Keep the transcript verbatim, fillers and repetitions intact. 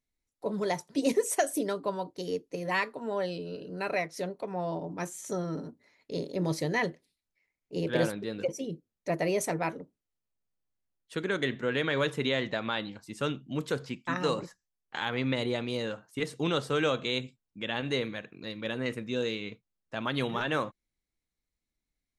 como las piensas, sino como que te da como el una reacción como más, ah, eh, emocional. Eh, pero Claro, sí, entiendo. que sí, trataría de salvarlo. Yo creo que el problema igual sería el tamaño. Si son muchos Ah, bueno. chiquitos, a mí me daría miedo. Si es uno solo que es grande, en ver- en grande en el sentido de tamaño humano,